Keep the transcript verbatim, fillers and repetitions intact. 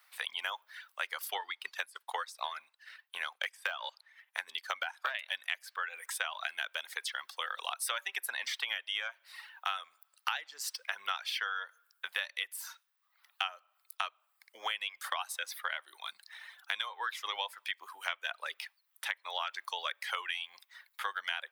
thing, you know, like a four week intensive course on, you know, Excel, and then you come back right. an expert at Excel, and that benefits your employer a lot. So I think it's an interesting idea. Um, I just am not sure that it's a, a winning process for everyone. I know it works really well for people who have that like technological, like coding, programmatic